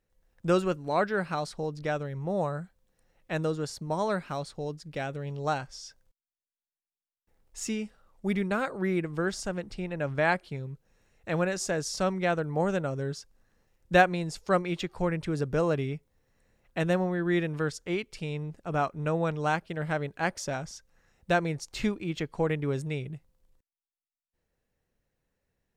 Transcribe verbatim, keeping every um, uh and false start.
those with larger households gathering more, and those with smaller households gathering less. See, we do not read verse seventeen in a vacuum, and when it says some gathered more than others, that means from each according to his ability. And then when we read in verse eighteen about no one lacking or having excess, that means to each according to his need.